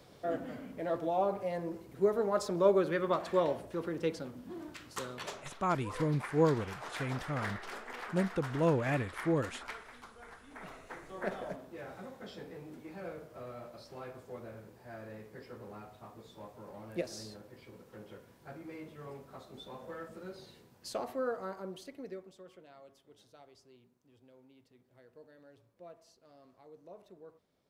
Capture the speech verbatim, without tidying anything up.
our, in our blog, and whoever wants some logos, we have about twelve. Feel free to take some. So. His body thrown forward at the same time lent the blow added force. Yeah, I have a question. And you had a, a slide before that had a picture of a laptop with software on it, yes. And then you had a picture with a printer. Have you made your own custom software for this? Software, I'm sticking with the open source for now, it's, which is obviously, there's no need to hire programmers, but um, I would love to work